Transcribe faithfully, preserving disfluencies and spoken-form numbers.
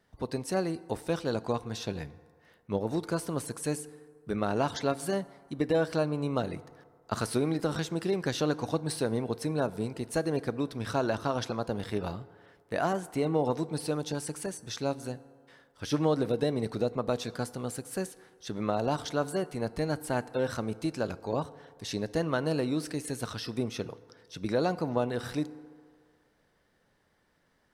פוטנציאלי הופך ללקוח משלם. מעורבות Customer Success במהלך שלב זה היא בדרך כלל מינימלית, אך עשויים להתרחש מקרים כאשר לקוחות מסוימים רוצים להבין כיצד הם יקבלו תמיכה לאחר השלמת המחירה, ואז תהיה מעורבות מסוימת של ה-Success בשלב זה. חשוב מאוד לוודא מנקודת מבט של Customer Success שבמהלך שלב זה תינתן הצעת ערך אמיתית ללקוח ושינתן מענה ל-Use Cases החשובים שלו, שבגללם כמובן החליט